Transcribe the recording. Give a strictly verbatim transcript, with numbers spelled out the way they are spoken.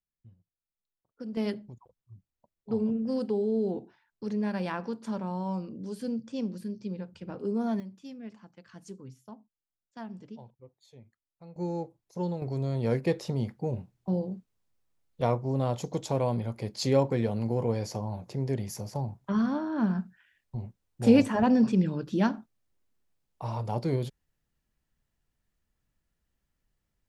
음, 근데 그죠. 음. 어, 농구도 우리나라 야구처럼 무슨 팀, 무슨 팀 이렇게 막 응원하는 팀을 다들 가지고 있어? 사람들이? 어, 그렇지. 한국 프로농구는 열 개 팀이 있고, 어. 야구나 축구처럼 이렇게 지역을 연고로 해서 팀들이 있어서, 아, 어, 제일 뭐, 잘하는 팀이 어디야? 아, 나도 요즘